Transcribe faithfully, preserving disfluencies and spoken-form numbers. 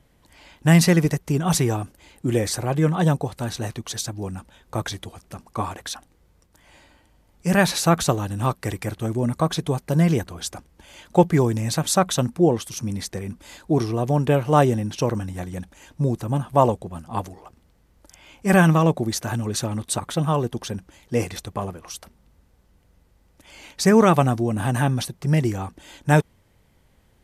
Näin selvitettiin asiaa Yleisradion ajankohtaislähetyksessä vuonna kaksituhattakahdeksan. Eräs saksalainen hakkeri kertoi vuonna kaksituhattaneljätoista kopioineensa Saksan puolustusministerin Ursula von der Leyenin sormenjäljen muutaman valokuvan avulla. Erään valokuvista hän oli saanut Saksan hallituksen lehdistöpalvelusta. Seuraavana vuonna hän hämmästytti mediaa näyttämällä